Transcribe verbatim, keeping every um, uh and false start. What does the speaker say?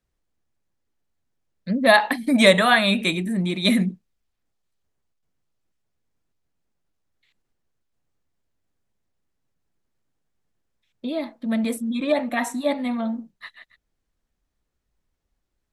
Enggak, dia doang yang kayak gitu sendirian. Iya, cuman dia sendirian, kasihan emang.